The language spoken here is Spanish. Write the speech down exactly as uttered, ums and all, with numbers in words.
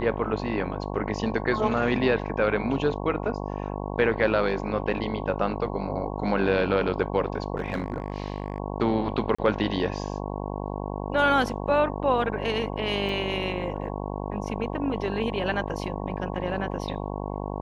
por los idiomas, porque siento que es una habilidad que te abre muchas puertas, pero que a la vez no te limita tanto como, como lo de, lo de los deportes, por ejemplo. ¿Tú, tú por cuál te irías? No, no, no, sí por, por eh, eh, encimita yo elegiría la natación, me encantaría la natación.